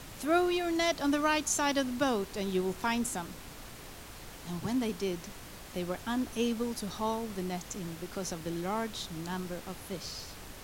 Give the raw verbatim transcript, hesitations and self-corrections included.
Throw your net on the right side of the boat and you will find some. And when they did, they were unable to haul the net in because of the large number of fish.